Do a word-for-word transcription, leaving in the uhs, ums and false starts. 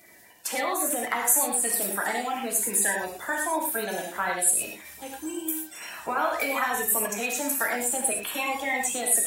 Tails is an excellent system for anyone who's concerned with personal freedom and privacy, like me. While it has its limitations, for instance, it can't guarantee a secure